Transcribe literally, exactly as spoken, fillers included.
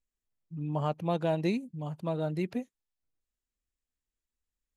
महात्मा गांधी, महात्मा गांधी पे।